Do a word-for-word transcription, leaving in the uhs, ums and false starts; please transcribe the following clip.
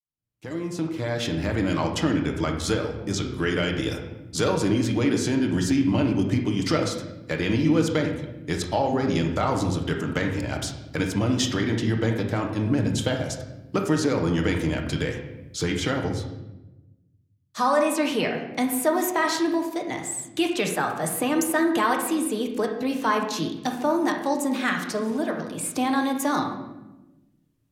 Carrying some cash and having an alternative like Zelle is a great idea. Zelle's an easy way to send and receive money with people you trust. At any U S bank, it's already in thousands of different banking apps, and it's money straight into your bank account in minutes fast. Look for Zelle in your banking app today. Safe travels. Holidays are here, and so is fashionable fitness. Gift yourself a Samsung Galaxy Z Flip three five G, a phone that folds in half to literally stand on its own.